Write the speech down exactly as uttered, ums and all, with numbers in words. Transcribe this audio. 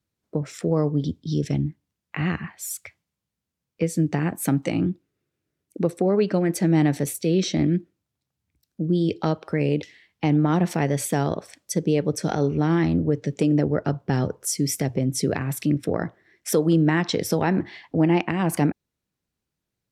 before we even ask. Isn't that something? Before we go into manifestation, we upgrade and modify the self to be able to align with the thing that we're about to step into asking for. So we match it. So I'm when I ask, I'm